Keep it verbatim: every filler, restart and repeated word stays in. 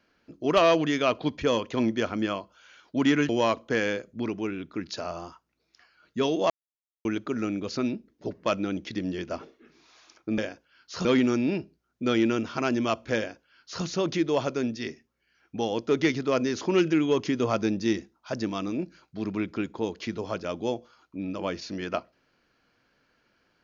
오라 우리가 굽혀 경배하며 우리를 여호와 앞에 무릎을 꿇자. 여호와 무릎을 꿇는 것은 복받는 길입니다. 근데 너희는 너희는 하나님 앞에 서서 기도하든지 뭐 어떻게 기도하든지 손을 들고 기도하든지 하지만은 무릎을 꿇고 기도하자고 나와 있습니다.